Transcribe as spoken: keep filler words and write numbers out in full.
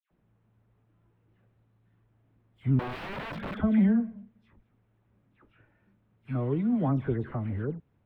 You wanted to come here? No, you wanted to come here.